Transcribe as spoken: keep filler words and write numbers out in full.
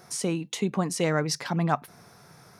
C two point oh is coming up